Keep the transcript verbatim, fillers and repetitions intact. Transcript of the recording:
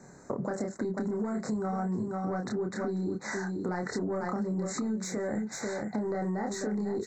what I've been working on, what would we like to work on in the future, and then naturally